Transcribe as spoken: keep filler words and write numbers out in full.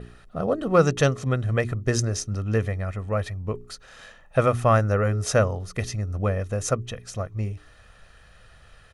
I wonder whether gentlemen who make a business and a living out of writing books ever find their own selves getting in the way of their subjects like me.